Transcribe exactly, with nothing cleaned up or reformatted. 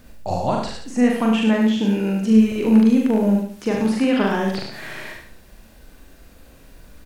Ort? Sehr freundliche Menschen, die Umgebung, die Atmosphäre halt.